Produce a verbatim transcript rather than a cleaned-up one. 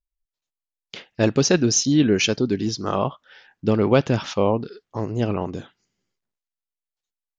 Elle possède aussi le château de Lismore, dans le Waterford en Irlande.